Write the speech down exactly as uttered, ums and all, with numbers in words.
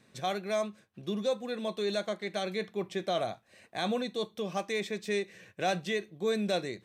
ঝাড়গ্রাম দুর্গাপুরের মতো এলাকাকে টার্গেট করছে তারা। এমনই তথ্য হাতে এসেছে রাজ্যের গোয়েন্দাদের।